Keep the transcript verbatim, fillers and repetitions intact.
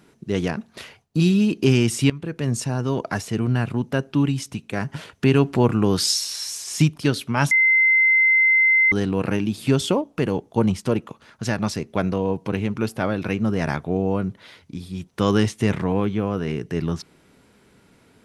de allá. Y eh, siempre he pensado hacer una ruta turística, pero por los sitios más de lo religioso, pero con histórico. O sea, no sé, cuando, por ejemplo, estaba el reino de Aragón y todo este rollo de, de los